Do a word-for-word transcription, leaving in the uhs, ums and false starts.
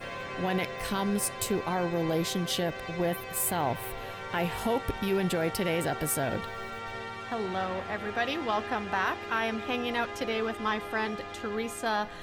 when it comes to our relationship with self. I hope you enjoyed today's episode. Hello, everybody. Welcome back. I am hanging out today with my friend Teresa